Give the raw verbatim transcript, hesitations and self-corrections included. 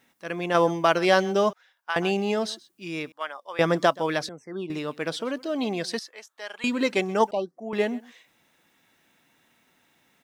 termina bombardeando a niños y, bueno, obviamente a población civil, digo, pero sobre todo niños. Es, es terrible que no calculen